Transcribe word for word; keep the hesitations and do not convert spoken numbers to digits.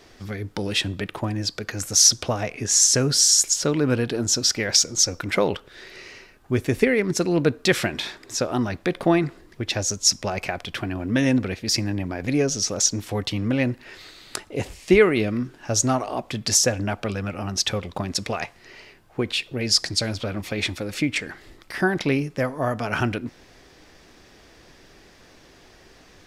very bullish on Bitcoin is because the supply is so, so limited and so scarce and so controlled. With Ethereum, it's a little bit different. So unlike Bitcoin, which has its supply capped at twenty-one million, but if you've seen any of my videos, it's less than fourteen million. Ethereum has not opted to set an upper limit on its total coin supply, which raises concerns about inflation for the future. Currently, there are about one hundred